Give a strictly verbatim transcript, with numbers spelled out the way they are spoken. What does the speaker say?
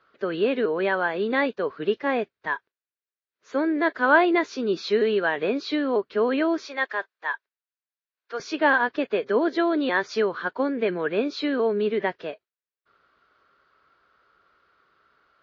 と言える親はいないと振り返った。そんな河合なしに周囲は練習を強要しなかった。年が明けて道場に足を運んでも練習を見るだけ。